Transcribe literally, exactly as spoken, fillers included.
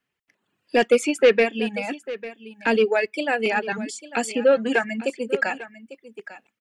La tesis de Berliner, al igual que la de Adams, ha sido duramente criticada.